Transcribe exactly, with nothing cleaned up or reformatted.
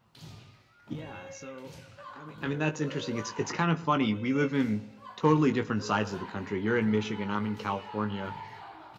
Yeah, so I mean that's interesting. It's it's kind of funny. We live in totally different sides of the country. You're in Michigan, I'm in California.